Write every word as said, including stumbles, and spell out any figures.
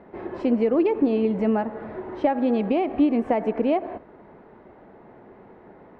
Шендеру ятне Ильдимар. Шавьенебе пирин садикре